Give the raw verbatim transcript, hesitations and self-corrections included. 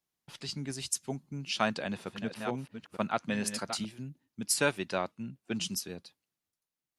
Aus wirtschaftlichen Gesichtspunkten scheint eine Verknüpfung von administrativen mit Survey-Daten wünschenswert.